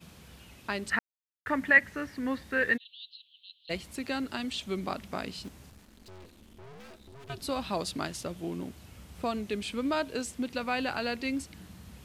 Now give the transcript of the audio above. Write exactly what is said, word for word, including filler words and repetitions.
Ein Teil des Komplexes musste in den neunzehnhundertsechzigern einem Schwimmbad weichen. Zur Hausmeisterwohnung. Von dem Schwimmbad ist mittlerweile allerdings